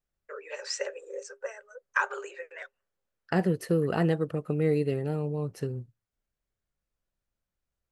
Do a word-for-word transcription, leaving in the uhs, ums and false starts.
You have seven years of bad luck. I believe in that. I do too. I never broke a mirror either, and I don't want to.